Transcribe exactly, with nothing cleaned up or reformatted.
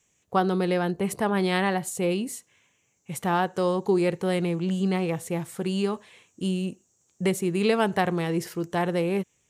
Cuando me levanté esta mañana a las seis, estaba todo cubierto de neblina y hacía frío y decidí levantarme a disfrutar de eso.